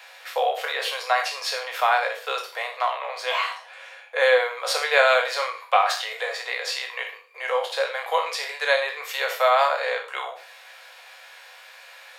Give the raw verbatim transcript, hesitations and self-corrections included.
for, fordi jeg synes nitten syvoghalvfems er det fedeste bandnavn nogensinde. Ja. Øhm, og så vil jeg ligesom bare stjæle deres idé og sige et nyt, nyt årstal, men grunden til hele det der nitten fireogfyrre øh, blev